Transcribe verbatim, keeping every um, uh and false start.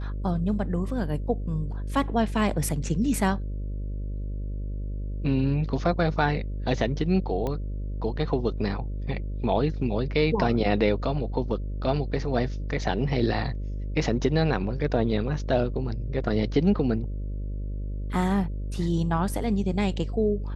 Ờ, nhưng mà đối với cả cái cục phát wifi ở sảnh chính thì sao? Ừ, cục phát wifi ở sảnh chính của của cái khu vực nào? Mỗi mỗi cái tòa Của nhà đều có một khu vực, có một cái wifi, cái sảnh, hay là cái sảnh chính nó nằm ở cái tòa nhà master của mình, cái tòa nhà chính của mình? À thì nó sẽ là như thế này, cái khu